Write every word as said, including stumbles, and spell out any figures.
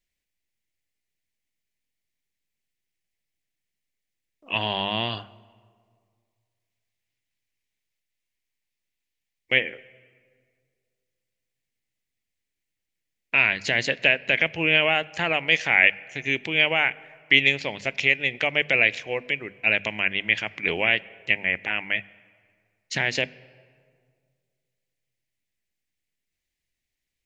อ๋อไม่อ่าใช่ใช่แต่แต่ก็พูดง่ายๆว่าถ้าเราไม่ขายก็คือพูดง่ายๆว่าปีหนึ่งส่งสักเคสหนึ่งก็ไม่เป็นไรโค้ดไม่หลุดอะไรประมาณนี้ไหมครับหรือว่ายังไงบ้างไหมใช่ใช่